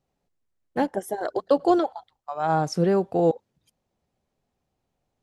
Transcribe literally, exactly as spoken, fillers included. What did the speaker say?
なんかさ、男の子とかはそれをこう